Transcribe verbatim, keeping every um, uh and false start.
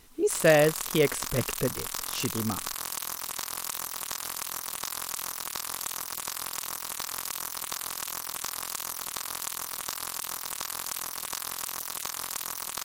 He says he expected it, Shirima.